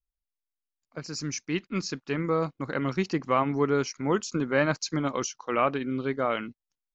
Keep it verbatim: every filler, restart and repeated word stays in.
Als es im späten September noch einmal richtig warm wurde, schmolzen die Weihnachtsmänner aus Schokolade in den Regalen.